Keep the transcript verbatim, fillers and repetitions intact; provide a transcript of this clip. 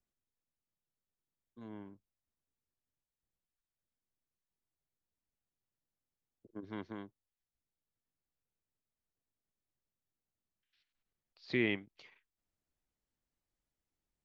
Mm. Mhm. Sì,